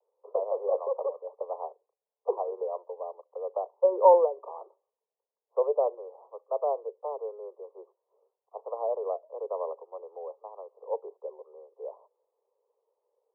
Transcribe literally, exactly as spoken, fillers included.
Mutta ihan hienoa sanoa, ehkä vähän, vähän yliampuvaa, mutta tota... Ei ollenkaan. Sovitaan niin, mutta mä päädyin, päädyin myyntiin siis ehkä vähän eri, eri tavalla kuin moni muu. Mähän olen siis opiskellut myyntiä.